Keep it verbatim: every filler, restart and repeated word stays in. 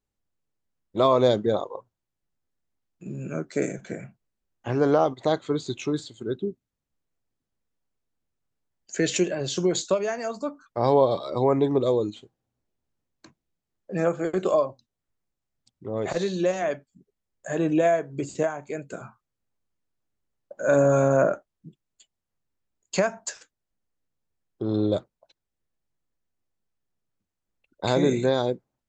لا هو لاعب بيلعب آه. مم، اوكي اوكي. هل اللاعب بتاعك فيرست تشويس في فرقته؟ في الشو- سوبر ستار يعني قصدك؟ آه، هو هو النجم الاول في. يعني لو فرقته اه. هل نايس. اللاعب هل اللاعب بتاعك انت آه كات؟ لا. هل اوكي. اللاعب